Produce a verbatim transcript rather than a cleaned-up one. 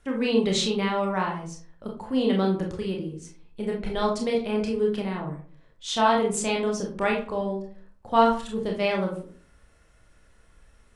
Serene does she now arise, a queen among the Pleiades, in the penultimate antelucan hour, shod in sandals of bright gold, coiffed with a veil of